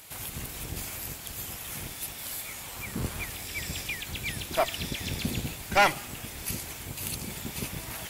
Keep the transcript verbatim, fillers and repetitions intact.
Come. Come.